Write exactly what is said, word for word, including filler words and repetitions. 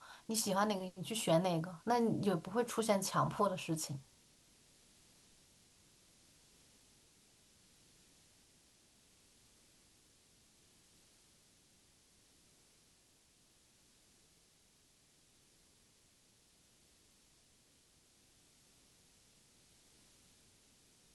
你喜欢哪个你去选哪个，那你就不会出现强迫的事情。